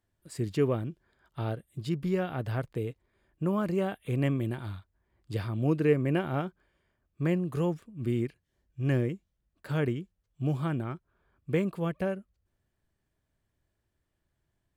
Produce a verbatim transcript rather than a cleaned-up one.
ᱥᱤᱨᱡᱟᱹᱣᱟᱱ ᱟᱨ ᱡᱤᱵᱤᱭᱟ ᱟᱫᱷᱟᱨᱛᱮ ᱱᱚᱣᱟ ᱨᱮᱭᱟᱜ ᱮᱱᱮᱢ ᱢᱮᱱᱟᱜᱼᱟ, ᱡᱟᱦᱟᱸ ᱢᱩᱫᱽᱨᱮ ᱢᱮᱱᱟᱜᱼᱟ ᱢᱮᱱᱜᱨᱳᱵᱷ ᱵᱤᱨ, ᱱᱟᱹᱭ, ᱠᱷᱟᱹᱲᱤ, ᱢᱩᱦᱟᱱᱟ, ᱵᱮᱠᱳᱣᱟᱴᱟᱨ,